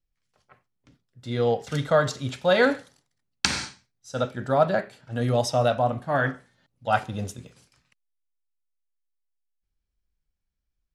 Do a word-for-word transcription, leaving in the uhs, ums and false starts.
Deal three cards to each player. Set up your draw deck. I know you all saw that bottom card. Black begins the game.